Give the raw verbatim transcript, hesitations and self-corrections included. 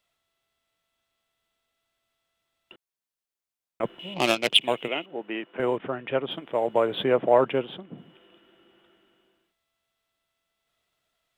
Up on our next mark event will be payload fairing jettison, followed by the C F R jettison.